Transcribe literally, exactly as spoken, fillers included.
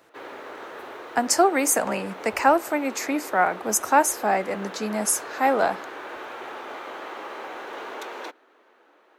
Until recently, the California tree frog was classified in the genus Hyla.